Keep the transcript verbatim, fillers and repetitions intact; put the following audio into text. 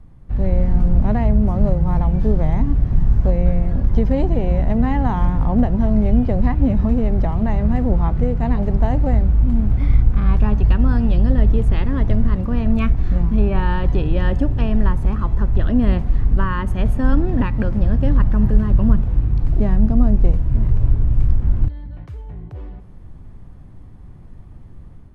Thì ở đây mọi người hòa đồng vui vẻ. Rồi chi phí thì em thấy là ổn định hơn những trường khác nhiều, khi em chọn đây em thấy phù hợp với khả năng kinh tế của em. À, rồi chị cảm ơn những cái lời chia sẻ rất là chân thành của em nha. Yeah. Thì uh, chị uh, chúc em là sẽ học thật giỏi nghề và sẽ sớm đạt được những cái kế hoạch trong tương lai của mình. Dạ yeah, em cảm ơn chị.